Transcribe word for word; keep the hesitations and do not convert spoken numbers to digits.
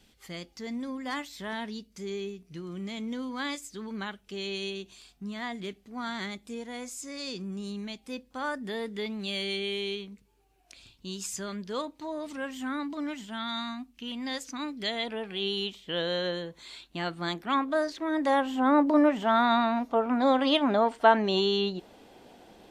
Faites-nous la charité, donnez-nous un sou marqué, n'y allez point intéresser, n'y mettez pas de denier. Ils sont de pauvres gens, bonnes gens, qui ne sont guère riches. Il y a un grand besoin d'argent, bonnes gens, pour nourrir nos familles.